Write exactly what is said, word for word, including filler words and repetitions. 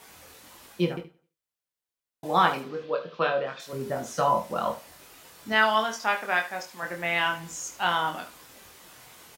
you know, aligned with what the cloud actually does solve well. Now, all this talk about customer demands, um,